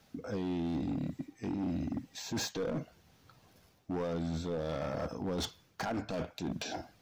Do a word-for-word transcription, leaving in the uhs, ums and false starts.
a, a sister was uh, was contacted